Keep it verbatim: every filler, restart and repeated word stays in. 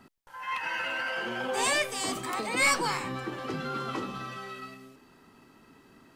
This is Cartoon Network.